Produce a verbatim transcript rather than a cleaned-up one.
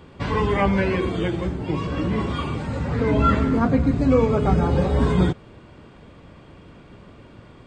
Programme में ये लगभग तो यहाँ पे कितने लोगों का खाना है?